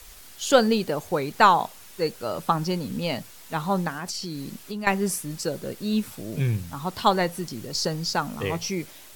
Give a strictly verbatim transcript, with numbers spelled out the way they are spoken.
顺利的回到这个房间里面，然后拿起应该是死者的衣服、嗯、然后套在自己的身上，然后去